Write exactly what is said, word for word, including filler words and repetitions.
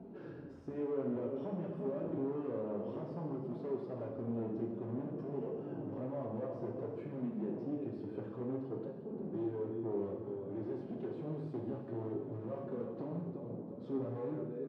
C'est euh, la première fois qu'on rassemble tout ça au sein de la communauté de communes pour vraiment avoir cet appui médiatique et se faire connaître autant. Et euh, pour les explications, c'est-à-dire qu'on va qu'un temps sur la